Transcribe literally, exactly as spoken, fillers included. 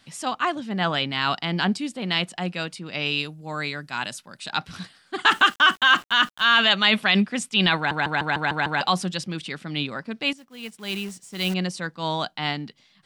So I live in L A now, and on Tuesday nights, I go to a warrior goddess workshop that my friend Christina ra- ra- ra- ra- ra- ra- also just moved here from New York. But basically, it's ladies sitting in a circle and